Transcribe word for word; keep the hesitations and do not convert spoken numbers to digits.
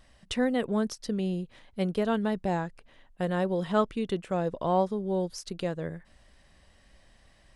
Turn at once to me and get on my back, and I will help you to drive all the wolves together."